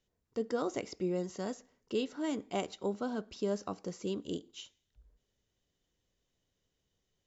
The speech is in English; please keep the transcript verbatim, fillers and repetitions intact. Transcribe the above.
the girl's experiences gave her an edge over her peers of the same age.